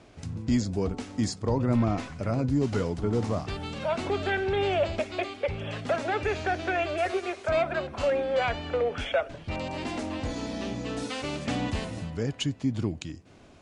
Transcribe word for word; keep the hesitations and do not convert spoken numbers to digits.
Izbor iz programa Radio Beograda dva. Kako da ne? Pa znate šta, to je jedini program koji ja slušam. Večiti drugi.